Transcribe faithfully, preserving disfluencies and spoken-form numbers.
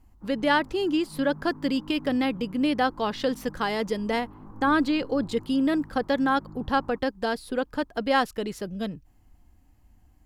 विद्यार्थियें गी सुरक्षत तरीके कन्नै डिग्गने दा कौशल सखाया जंदा ऐ तां जे ओह् जकीनन खतरनाक ऊठा पटक दा सुरक्षत अभ्यास करी सकङन।